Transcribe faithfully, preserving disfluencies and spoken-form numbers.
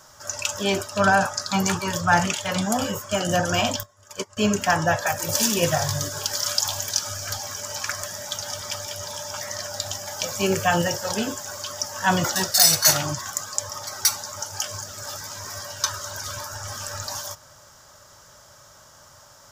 ये थोड़ा मैंने जो बारीक करी हूँ इसके अंदर मैं ये तीन कांदा काटी थी ये डाल दूँगी। ये तीन कांदे को भी हम इसमें फ्राई करेंगे।